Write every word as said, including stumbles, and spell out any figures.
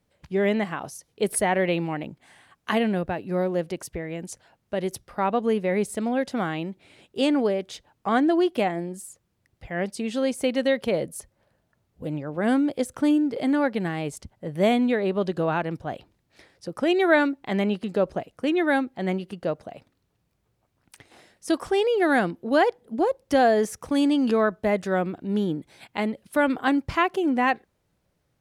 You're in the house. It's Saturday morning. I don't know about your lived experience, but it's probably very similar to mine, in which on the weekends, parents usually say to their kids, when your room is cleaned and organized, then you're able to go out and play. So clean your room and then you could go play. Clean your room and then you could go play. So cleaning your room, what what does cleaning your bedroom mean? And from unpacking that